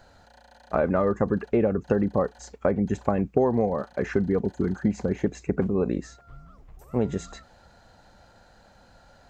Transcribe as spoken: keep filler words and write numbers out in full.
I have now recovered eight out of thirty parts. If I can just find four more, I should be able to increase my ship's capabilities. Let me just...